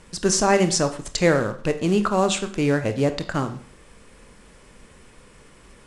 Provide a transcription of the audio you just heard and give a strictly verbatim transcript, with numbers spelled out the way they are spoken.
He was beside himself with terror, but any cause for fear had yet to come.